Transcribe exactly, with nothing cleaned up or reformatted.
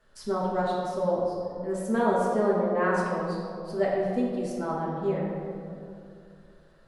Smell the Russian souls, and the smell is still in your nostrils, so that you think you smell them here.